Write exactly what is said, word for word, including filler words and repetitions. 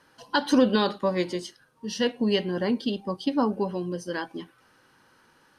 — A trudno odpowiedzieć — rzekł jednoręki i pokiwał głową bezradnie.